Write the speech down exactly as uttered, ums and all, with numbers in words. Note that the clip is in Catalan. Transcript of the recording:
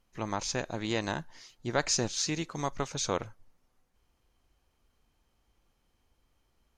Va diplomar-se a Viena i va exercir-hi com a professor.